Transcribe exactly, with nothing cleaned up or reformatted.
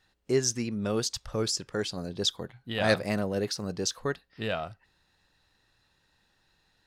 is the most posted person on the Discord. Yeah. I have analytics on the Discord. Yeah.